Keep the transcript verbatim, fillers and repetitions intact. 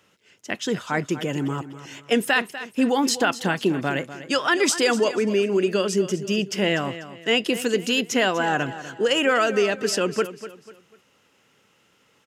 It's actually hard to get him up. In fact, he won't stop talking about it. You'll understand what we mean when he goes into detail. Thank you for the detail, Adam. Later on the episode, but...